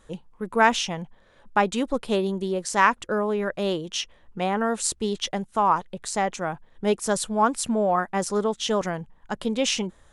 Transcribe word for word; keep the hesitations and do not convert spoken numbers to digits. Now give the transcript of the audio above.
regression by duplicating the exact earlier age, manner of speech and thought, et cetera, makes us once more as little children, a condition